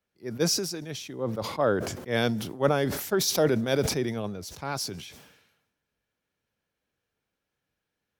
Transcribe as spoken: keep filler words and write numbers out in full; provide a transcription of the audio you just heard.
This is an issue of the heart. And when I first started meditating on this passage,